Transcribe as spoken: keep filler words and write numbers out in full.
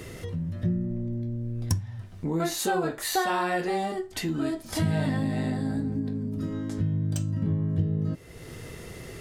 We're so excited to attend.